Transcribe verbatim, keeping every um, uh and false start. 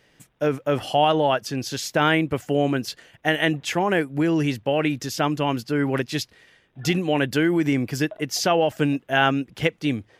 of, of highlights and sustained performance and, and trying to will his body to sometimes do what it just didn't want to do with him because it, it so often um, kept him